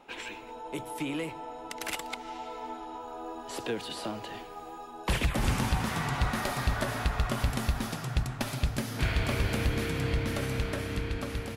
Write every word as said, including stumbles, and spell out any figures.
Ik file. Spiritu Santo.